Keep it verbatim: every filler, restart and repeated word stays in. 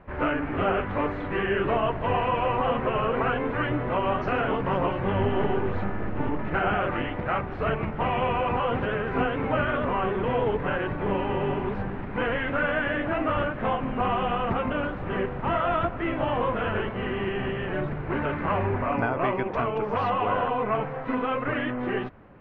Then let us feel a father and drink our health of those who carry caps and badges and wear our low-bed clothes. May they and their commanders live happy all their years with a tow, row, row, row, row, row, row, to the British.